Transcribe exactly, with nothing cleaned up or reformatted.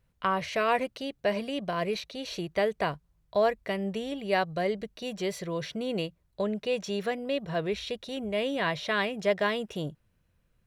आषाढ़ की पहली बारिश की शीतलता, और कंदील या बल्ब की जिस रोशनी ने, उनके जीवन में भविष्य की नई आशाएं जगाई थीं।